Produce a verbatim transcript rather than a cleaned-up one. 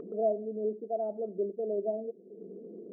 इब्राहिम भी नहीं, उसी तरह आप लोग दिल पे ले जाएंगे।